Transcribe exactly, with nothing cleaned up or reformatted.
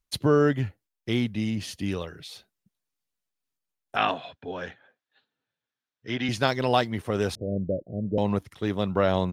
Pittsburgh A D Steelers. Oh, boy. A D's not going to like me for this one, but I'm going with the Cleveland Browns.